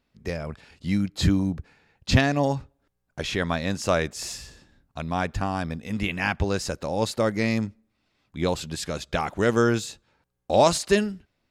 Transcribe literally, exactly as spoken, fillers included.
down YouTube channel. I share my insights on my time in Indianapolis at the All-Star Game. We also discuss Doc Rivers, Austin,